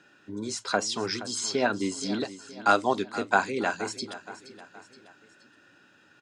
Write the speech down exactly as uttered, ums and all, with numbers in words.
L'administration judiciaire des îles avant de préparer la restitution.